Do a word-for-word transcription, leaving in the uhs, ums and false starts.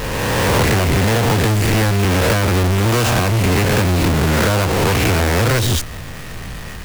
La primera potencia militar del mundo está directamente involucrada porque la guerra se